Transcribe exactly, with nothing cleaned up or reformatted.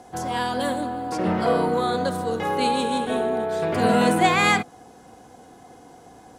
Talent, a wonderful thing, 'cause